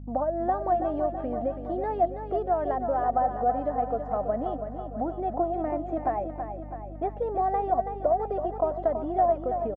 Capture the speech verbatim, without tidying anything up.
बल्ल मैले यो फ्रिजले किन यति डरलाग्दो आवाज गरिरहेको छ भने बुझ्ने कोही मान्छे पाए। यसले मलाई हप्तौंदेखि कष्ट दिइरहेको थियो।